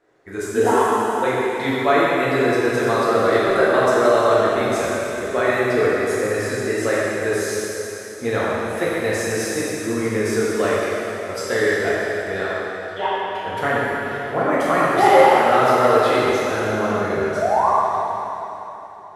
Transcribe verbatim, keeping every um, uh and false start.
This this like you bite into this pizza mozzarella. You put that mozzarella on your pizza. You bite into it. It's and it's just it's like this, you know, thickness, this thick gooiness of like a stereotype. You know. Yeah. I'm trying to. Why am I trying to persuade my mozzarella cheese? I'm wondering this.